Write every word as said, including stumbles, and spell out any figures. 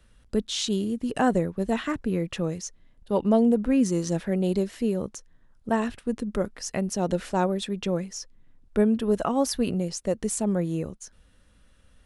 but she, the other, with a happier choice, dwelt 'mong the breezes of her native fields, laughed with the brooks, and saw the flowers rejoice, brimmed with all sweetness that the summer yields.